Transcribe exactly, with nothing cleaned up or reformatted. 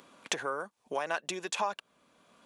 To her, why not do the talking?